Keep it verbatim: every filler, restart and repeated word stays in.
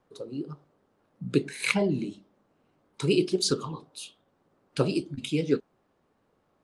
بطريقه بتخلي طريقه لبس غلط، طريقه مكياج